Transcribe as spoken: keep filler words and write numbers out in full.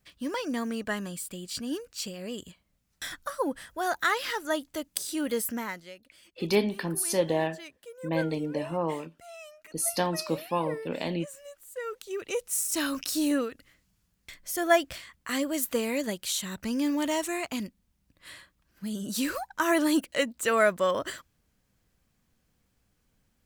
You might know me by my stage name, Cherry. Oh, well, I have like the cutest magic. He didn't consider mending the hole. The stones could fall through anything. Isn't it so cute? It's so cute. So, like, I was there, like, shopping and whatever, and... Wait, you are, like, adorable.